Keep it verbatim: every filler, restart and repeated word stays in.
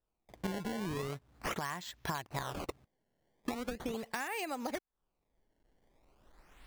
slash podcast. I am a